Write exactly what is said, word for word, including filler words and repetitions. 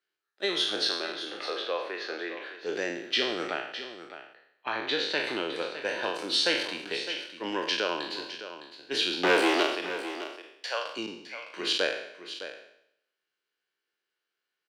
They also had some members of the post office and the then Gyrobank. I had just taken over the health and safety pitch from Roger Darlington. This was nervy enough, nervy enough. In deep respect, respect.